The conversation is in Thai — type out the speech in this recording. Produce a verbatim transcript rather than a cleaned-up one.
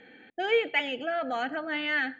เฮ้ยแต่งอีกรอบเหรอทำไมอ่ะ